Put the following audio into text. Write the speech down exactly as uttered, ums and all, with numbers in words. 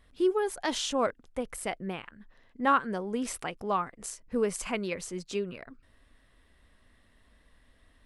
He was a short, thick-set man, not in the least like Lawrence, who was ten years his junior.